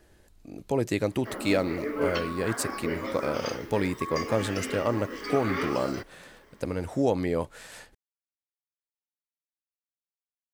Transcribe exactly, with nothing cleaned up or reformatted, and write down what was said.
politiikan tutkijan ja itsekin poliitikon kansanedustaja Anna Kontulan tämmöinen huomio.